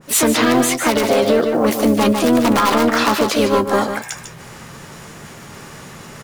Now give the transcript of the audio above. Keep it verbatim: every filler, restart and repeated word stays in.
sometimes credited with inventing the modern coffee table book.